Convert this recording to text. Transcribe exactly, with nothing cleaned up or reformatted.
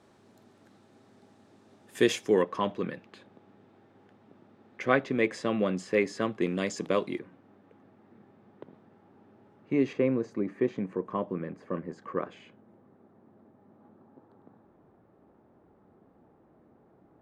Fish for a compliment. Try to make someone say something nice about you. He is shamelessly fishing for compliments from his crush.